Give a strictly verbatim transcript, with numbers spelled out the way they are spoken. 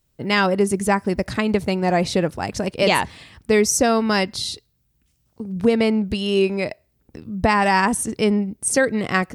now it is exactly the kind of thing that I should have liked. Like, it's, yeah. there's so much women being badass in certain ac-